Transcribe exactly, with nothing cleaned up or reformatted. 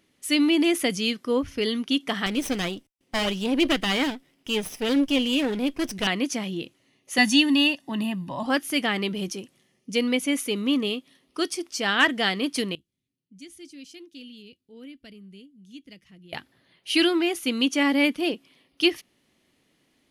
सिम्मी ने सजीव को फिल्म की कहानी सुनाई और यह भी बताया कि इस फिल्म के लिए उन्हें कुछ गाने चाहिए। सजीव ने उन्हें बहुत से गाने भेजे, जिनमें से सिम्मी ने कुछ चार गाने चुने, जिस सिचुएशन के लिए ओरे परिंदे गीत रखा गया। शुरू में सिम्मी चाह रहे थे कि